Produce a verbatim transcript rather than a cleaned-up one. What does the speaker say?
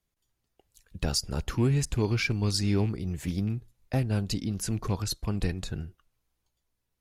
Das Naturhistorische Museum in Wien ernannte ihn zum Korrespondenten.